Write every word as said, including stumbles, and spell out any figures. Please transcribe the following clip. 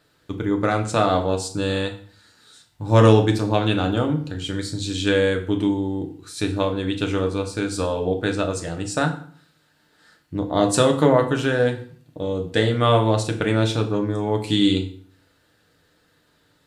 dobrý obranca a vlastne horelo by to hlavne na ňom, takže myslím si, že budú chcieť hlavne vyťažovať zase z Lópeza a z Giannisa. No a celkovo akože Dame vlastne prináša do Milwaukee